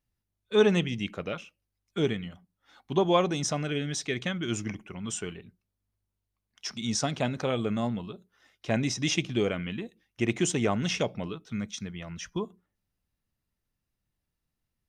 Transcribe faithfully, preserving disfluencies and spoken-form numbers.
Öğrenebildiği kadar öğreniyor. Bu da bu arada insanlara verilmesi gereken bir özgürlüktür, onu da söyleyelim. Çünkü insan kendi kararlarını almalı, kendi istediği şekilde öğrenmeli, gerekiyorsa yanlış yapmalı, tırnak içinde bir yanlış bu.